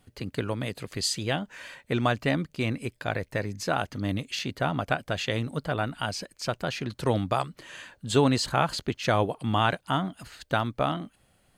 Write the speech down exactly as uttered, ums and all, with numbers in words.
kilometru fis-sija, il-maltemp kien ikkaratterizzat minn xita ma taqta' xejn u tal-anqas tsatax-il tromba. Żoni sħaħ spiċċaw marqa f'Tampa